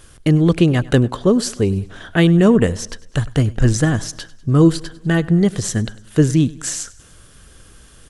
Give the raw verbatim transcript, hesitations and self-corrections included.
In looking at them closely, I noticed that they possessed most magnificent physiques.